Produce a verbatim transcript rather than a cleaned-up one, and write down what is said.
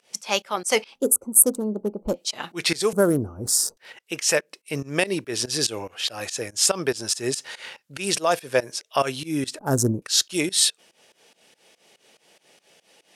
to take on. So it's considering the bigger picture. Which is all very nice, except in many businesses, or shall I say in some businesses, these life events are used as an excuse